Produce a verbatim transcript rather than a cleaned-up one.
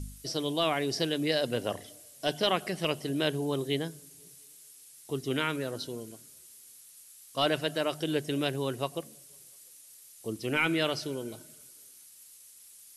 صلى الله عليه وسلم: يا أبا ذر، أترى كثرة المال هو الغنى؟ قلت: نعم يا رسول الله. قال: فترى قلة المال هو الفقر؟ قلت: نعم يا رسول الله.